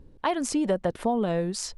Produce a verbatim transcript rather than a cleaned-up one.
I don't see that that follows.